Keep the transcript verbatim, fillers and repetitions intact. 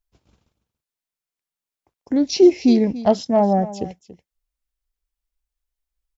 включи фильм основатель